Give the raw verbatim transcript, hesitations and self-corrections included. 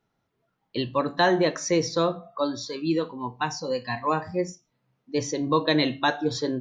El portal de acceso, concebido como paso de carruajes, desemboca en el patio central.